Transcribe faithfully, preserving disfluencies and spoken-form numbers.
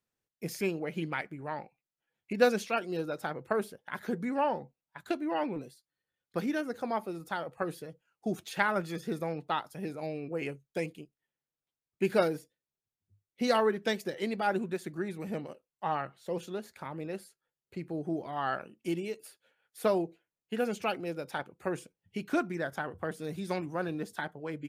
and seeing where he might be wrong. He doesn't strike me as that type of person. I could be wrong. I could be wrong on this. But he doesn't come off as the type of person who challenges his own thoughts and his own way of thinking, because he already thinks that anybody who disagrees with him are socialists, communists, people who are idiots. So he doesn't strike me as that type of person. He could be that type of person, and he's only running this type of way